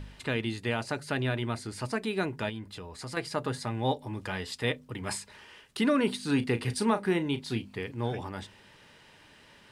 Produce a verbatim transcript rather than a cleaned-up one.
市会理事で浅草にあります佐々木眼科院長佐々木聡さんをお迎えしております。昨日に引き続いて結膜炎についてのお話、はい、